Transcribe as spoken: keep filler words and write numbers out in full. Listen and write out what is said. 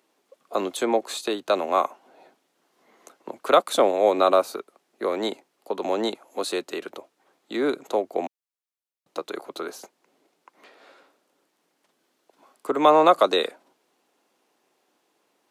あの注目していたのがクラクションを鳴らすように子供に教えているという投稿もあったということです。車の中で